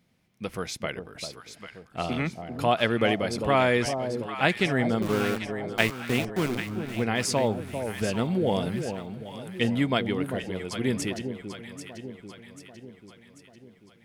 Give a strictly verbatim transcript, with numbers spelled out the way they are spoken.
The first Spider-Verse. Uh, mm-hmm. Caught everybody by surprise. I can remember, I think when when I saw Venom one, and you might be able to correct me on this, we didn't see it.